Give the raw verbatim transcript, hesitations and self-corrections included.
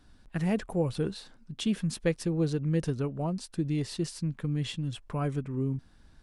At headquarters, the Chief Inspector was admitted at once to the Assistant Commissioner's private room.